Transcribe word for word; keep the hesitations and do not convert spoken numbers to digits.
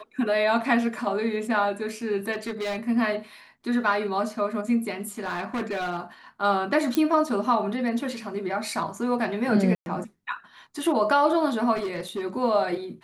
可能也要开始考虑一下，就是在这边看看，就是把羽毛球重新捡起来，或者呃，但是乒乓球的话，我们这边确实场地比较少，所以我感觉没有这个条嗯件打。就是我高中的时候也学过一